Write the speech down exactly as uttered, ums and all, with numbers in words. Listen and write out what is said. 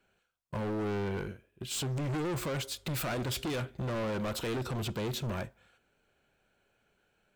Og øh, så vi hører først de fejl, der sker, når materialet kommer tilbage til mig.